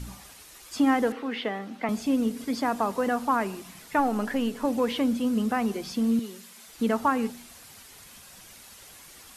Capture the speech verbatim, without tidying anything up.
亲爱的父神，感谢你赐下宝贵的话语，让我们可以透过圣经明白你的心意。你的话语